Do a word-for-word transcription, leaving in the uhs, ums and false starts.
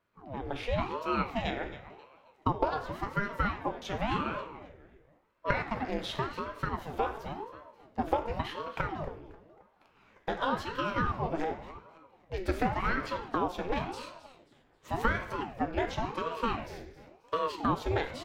我需要一件费儿，我是发生在我这边。Laten we eerst schatten van verwachting dat wat de machine kan doen. En als ik hier aanhouden heb, is de verwachting als een mens. Verwachting van net zo intelligent is als een mens.